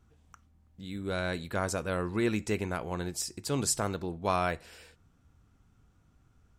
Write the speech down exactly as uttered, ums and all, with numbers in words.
you uh, you guys out there are really digging that one, and it's it's understandable why.